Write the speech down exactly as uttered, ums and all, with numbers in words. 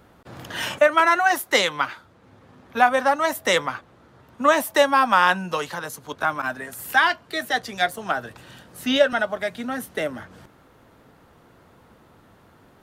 Hermana, no es tema. La verdad no es tema. No esté mamando, hija de su puta madre. Sáquese a chingar su madre. Sí, hermana, porque aquí no es tema.